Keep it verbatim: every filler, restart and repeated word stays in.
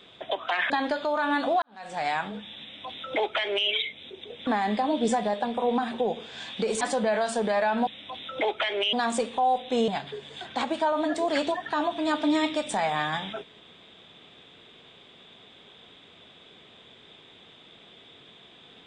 Bukan kekurangan uang kan sayang? Bukan, Miss. Man, kamu bisa datang ke rumahku. Dek saudara-saudaramu bukan nih ngasih kopi. Tapi kalau mencuri itu kamu punya penyakit sayang.